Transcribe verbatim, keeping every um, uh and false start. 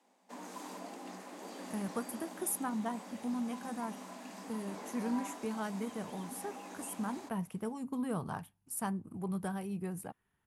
Eee, Batı'da kısmen belki bunu ne kadar e, çürümüş bir halde de olsa kısmen belki de uyguluyorlar. Sen bunu daha iyi gözlem.